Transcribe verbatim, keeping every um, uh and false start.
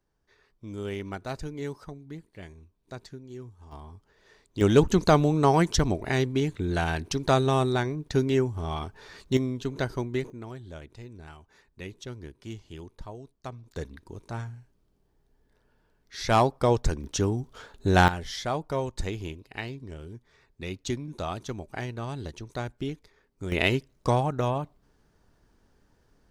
Người mà ta thương yêu không biết rằng ta thương yêu họ. Nhiều lúc chúng ta muốn nói cho một ai biết là chúng ta lo lắng, thương yêu họ, nhưng chúng ta không biết nói lời thế nào để cho người kia hiểu thấu tâm tình của ta. Sáu câu thần chú là sáu câu thể hiện ái ngữ để chứng tỏ cho một ai đó là chúng ta biết người ấy có đó